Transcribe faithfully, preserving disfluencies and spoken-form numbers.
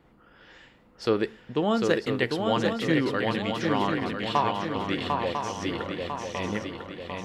So the, the ones so that the, index so one and two are going to be drawn on the top of the index, and if, and